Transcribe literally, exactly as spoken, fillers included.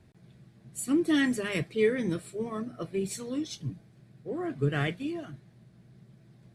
Sometimes I appear in the form of a solution or a good idea.